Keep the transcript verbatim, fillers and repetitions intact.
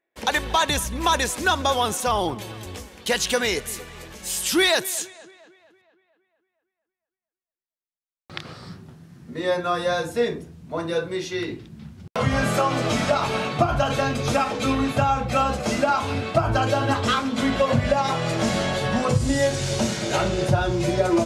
And the baddest, maddest number one sound. Catch commit. Straight. Milyen olyan szint? Mondjad, Misi. Some killer, better than Jack the Wizard Godzilla, better than an angry gorilla. Good name, long time we are